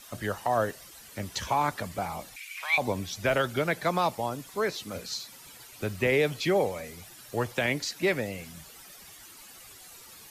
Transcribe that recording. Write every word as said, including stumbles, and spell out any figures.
of your heart and talk about problems that are going to come up on Christmas, the day of joy, or Thanksgiving.